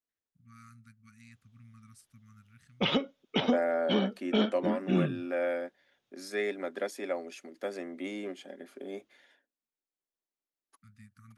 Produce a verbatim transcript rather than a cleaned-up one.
بقى عندك بقى ايه طابور المدرسة طبعا الرخم. ده اكيد طبعا، وال الزي المدرسي لو مش ملتزم بيه مش عارف ايه. دي